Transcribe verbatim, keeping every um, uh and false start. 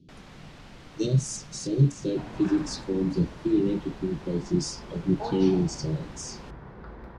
Thus, solid-state physics forms a theoretical basis of materials science.